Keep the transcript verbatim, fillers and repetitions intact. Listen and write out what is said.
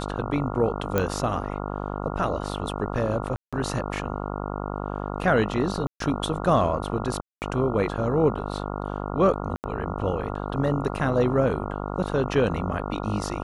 had been brought to Versailles, a palace was prepared for her reception. Carriages and troops of guards were dispatched to await her orders. Workmen were employed to mend the Calais road, that her journey might be easy.